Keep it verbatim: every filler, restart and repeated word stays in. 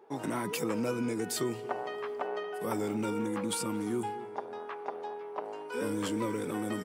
And I'd kill another nigga too, before I let another nigga do something to you. As long as you know that, don't let him